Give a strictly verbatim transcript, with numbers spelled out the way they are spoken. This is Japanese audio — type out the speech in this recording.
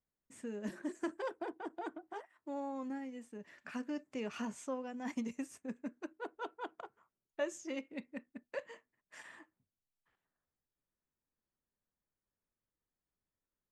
す。もうないです。家具っていう発想がないです。私。